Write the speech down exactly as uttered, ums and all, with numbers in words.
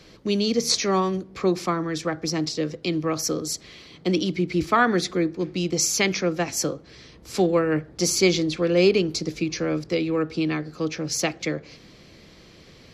We need a strong pro-farmers representative in Brussels, and the E P P Farmers Group will be the central vessel for decisions relating to the future of the European agricultural sector.